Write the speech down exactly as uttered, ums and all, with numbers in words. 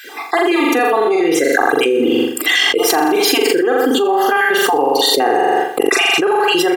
en directeur van de W W Z-academie. Het is aan Witschit gelukt om zo wat vragen voorop te stellen. De technologische